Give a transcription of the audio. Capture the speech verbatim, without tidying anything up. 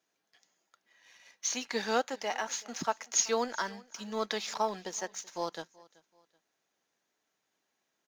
Sie gehörte der ersten Fraktion an, die nur durch Frauen besetzt wurde.